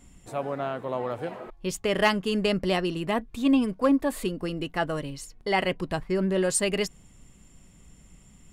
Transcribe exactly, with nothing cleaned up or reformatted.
Esa buena colaboración. Este ranking de empleabilidad tiene en cuenta cinco indicadores: la reputación de los egresados,